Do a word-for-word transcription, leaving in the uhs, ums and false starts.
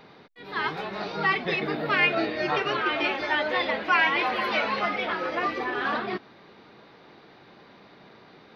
पाणी